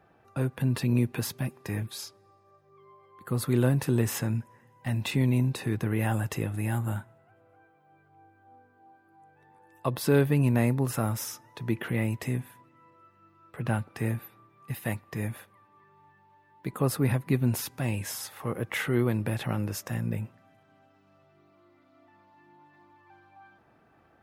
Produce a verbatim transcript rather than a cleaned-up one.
open to new perspectives, because we learn to listen and tune into the reality of the other. Observing enables us to be creative, productive, effective, because we have given space for a true and better understanding.